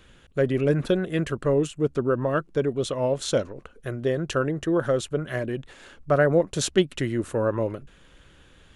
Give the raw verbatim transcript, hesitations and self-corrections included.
Lady Linton interposed with the remark that it was all settled, and then, turning to her husband, added, "But I want to speak to you for a moment."